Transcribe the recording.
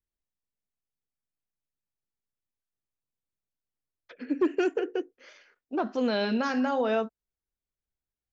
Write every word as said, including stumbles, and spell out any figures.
那不能，那那我要